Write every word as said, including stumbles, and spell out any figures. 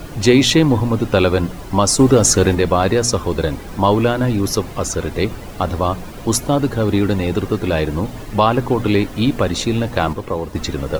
ജെയ്ഷെ മുഹമ്മദ് തലവൻ മസൂദ് അസ്ഹറിന്റെ ഭാര്യ സഹോദരൻ മൗലാന യൂസഫ് അസ്ഹറിന്റെ അഥവാ ഉസ്താദ് ഖൗരിയുടെ നേതൃത്വത്തിലായിരുന്നു ബാലക്കോട്ടിലെ ഈ പരിശീലന ക്യാമ്പ് പ്രവർത്തിച്ചിരുന്നത്.